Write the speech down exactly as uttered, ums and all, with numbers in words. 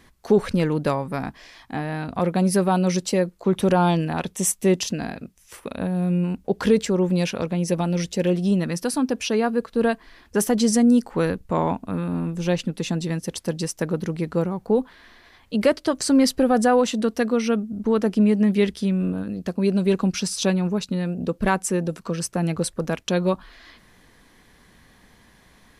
kuchnie ludowe, organizowano życie kulturalne, artystyczne, w ukryciu również organizowano życie religijne. Więc to są te przejawy, które w zasadzie zanikły po wrześniu tysiąc dziewięćset czterdziestego drugiego roku. I getto w sumie sprowadzało się do tego, że było takim jednym wielkim, taką jedną wielką przestrzenią właśnie do pracy, do wykorzystania gospodarczego.